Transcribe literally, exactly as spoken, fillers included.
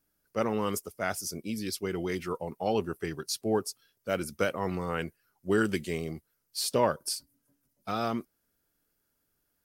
BetOnline is the fastest and easiest way to wager on all of your favorite sports. That is BetOnline, where the game starts. Um,